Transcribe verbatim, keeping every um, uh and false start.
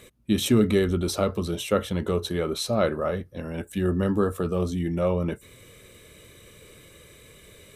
Yeshua gave the disciples instruction to go to the other side, right? And if you remember, for those of you who know, and if